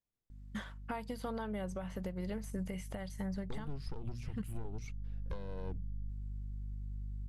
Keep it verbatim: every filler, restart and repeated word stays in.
Parkinson'dan biraz bahsedebilirim. Siz de isterseniz hocam. Olur, olur, çok güzel olur. Ee,